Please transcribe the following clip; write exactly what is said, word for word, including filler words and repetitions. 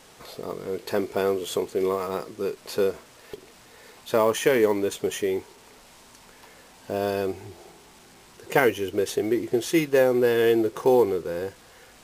I don't know, ten pounds or something like that. That uh, so I'll show you on this machine. Um, the carriage is missing, but you can see down there in the corner there